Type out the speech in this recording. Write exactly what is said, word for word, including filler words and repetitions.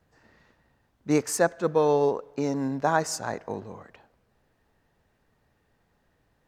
be acceptable in thy sight, O Lord,